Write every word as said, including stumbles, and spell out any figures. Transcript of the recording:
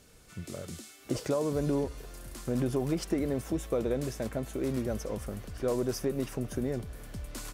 und bleiben. Ich glaube, wenn du, wenn du so richtig in dem Fußball drin bist, dann kannst du eh nie ganz aufhören. Ich glaube, das wird nicht funktionieren.